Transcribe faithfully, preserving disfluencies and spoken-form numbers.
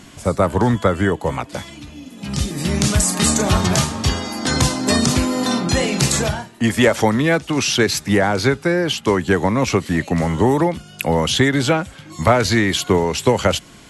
θα τα βρουν τα δύο κόμματα. Η διαφωνία τους εστιάζεται στο γεγονός ότι η Κουμουνδούρου, ο ΣΥΡΙΖΑ, βάζει στο στόχαστρο